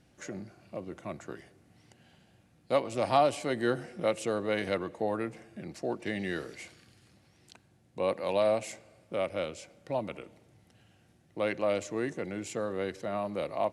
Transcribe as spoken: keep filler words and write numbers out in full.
of the country. That was the highest figure that survey had recorded in fourteen years. But alas, that has plummeted. Late last week, a new survey found that